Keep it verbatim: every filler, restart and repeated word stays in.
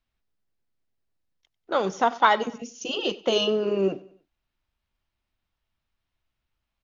Não, os safaris em si tem